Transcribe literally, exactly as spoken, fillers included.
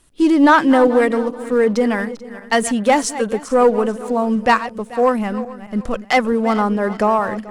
He did not know where to look for a dinner, as he guessed that the crow would have flown back before him and put everyone on their guard.